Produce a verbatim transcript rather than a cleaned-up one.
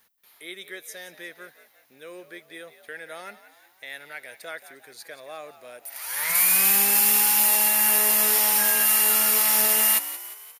eighty grit sandpaper, no big deal. Turn it on, and I'm not going to talk through because it's kind of loud, but